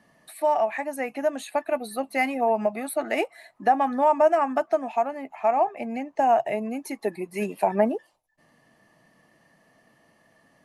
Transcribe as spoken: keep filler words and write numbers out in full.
او حاجه زي كده، مش فاكره بالظبط يعني هو ما بيوصل لايه. ده ممنوع منعا باتا وحرام حرام ان انت ان انت تجهديه، فاهماني؟